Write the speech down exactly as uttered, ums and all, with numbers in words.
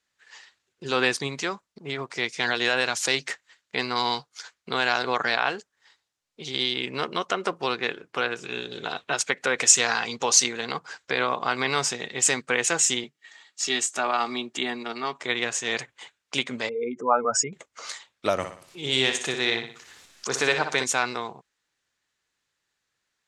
lo desmintió, dijo que, que en realidad era fake, que no, no era algo real. Y no, no tanto por el, por el aspecto de que sea imposible, ¿no? Pero al menos eh, esa empresa sí, sí estaba mintiendo, ¿no? Quería hacer clickbait o algo así. Claro. Y este de, pues te deja pensando